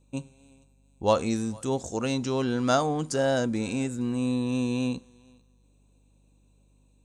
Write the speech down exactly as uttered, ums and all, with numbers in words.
وإذ تخرج الموتى بإذني